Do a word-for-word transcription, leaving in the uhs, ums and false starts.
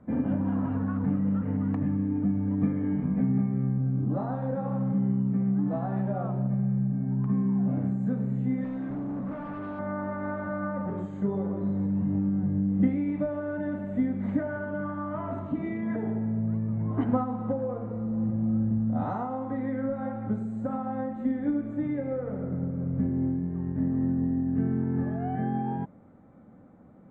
Light up, light up, as if you have a choice. Even if you cannot hear my voice, I'll be right beside you, dear.